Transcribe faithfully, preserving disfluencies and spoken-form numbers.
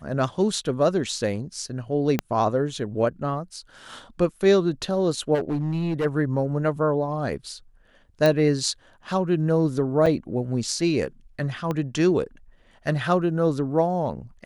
and a host of other saints and holy fathers and whatnots, but fail to tell us what we need every moment of our lives. That is, how to know the right when we see it, and how to do it, and how to know the wrong,